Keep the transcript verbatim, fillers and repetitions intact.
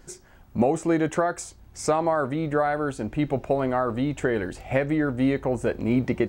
Mostly to trucks, some R V drivers and people pulling R V trailers, heavier vehicles that need to get